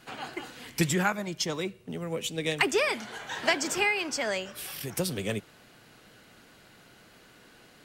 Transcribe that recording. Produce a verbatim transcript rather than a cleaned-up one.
Did you have any chili when you were watching the game? I did. Vegetarian chili. It doesn't make any